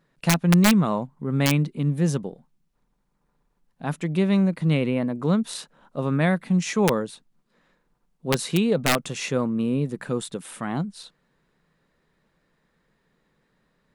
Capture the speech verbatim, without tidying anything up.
Captain Nemo remained invisible. After giving the Canadian a glimpse of American shores, was he about to show me the coast of France?